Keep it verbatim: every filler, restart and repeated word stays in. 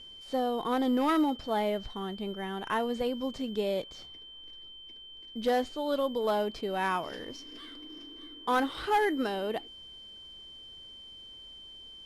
So on a normal play of Haunting Ground, I was able to get just a little below two hours. On hard mode,